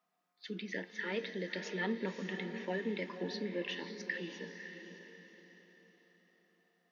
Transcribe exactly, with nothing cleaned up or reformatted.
Zu dieser Zeit litt das Land noch unter den Folgen der großen Wirtschaftskrise.